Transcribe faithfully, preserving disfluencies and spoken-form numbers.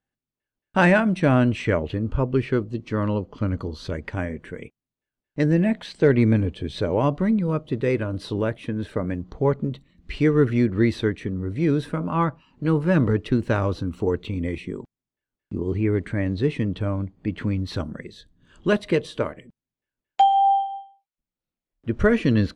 Hi, I'm John Shelton, publisher of the Journal of Clinical Psychiatry. In the next thirty minutes or so, I'll bring you up to date on selections from important peer-reviewed research and reviews from our November two thousand fourteen issue. You will hear a transition tone between summaries. Let's get started. Depression is